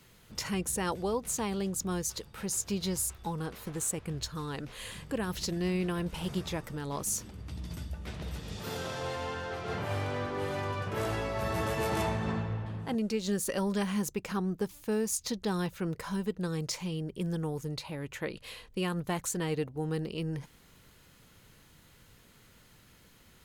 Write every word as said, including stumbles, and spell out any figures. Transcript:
takes out World Sailing's most prestigious honour for the second time. Good afternoon, I'm Peggy Giacomellos. An Indigenous elder has become the first to die from COVID nineteen in the Northern Territory. The unvaccinated woman in